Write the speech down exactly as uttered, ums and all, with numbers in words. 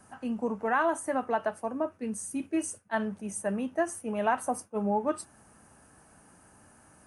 incorporar a la seva plataforma principis antisemites similars als promoguts